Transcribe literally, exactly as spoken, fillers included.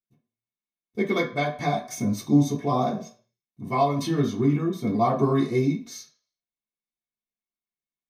They collect backpacks and school supplies, volunteer as readers and library aides.